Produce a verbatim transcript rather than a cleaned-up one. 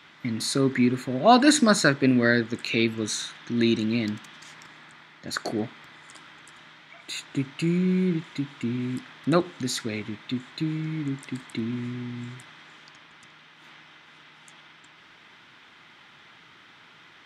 and so beautiful. Oh, this must have been where the cave was leading in. That's cool. Nope, this way.